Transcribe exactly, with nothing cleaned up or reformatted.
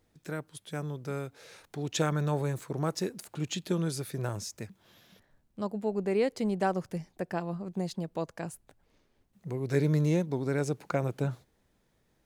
Трябва постоянно да получаваме нова информация, включително и за финансите. Много благодаря, че ни дадохте такава в днешния подкаст. Благодарим и ние. Благодаря за поканата.